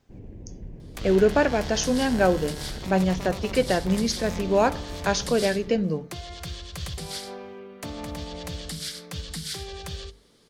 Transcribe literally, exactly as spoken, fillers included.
Europar Batasunean gaude, baina zatiketa administratiboak asko eragiten du.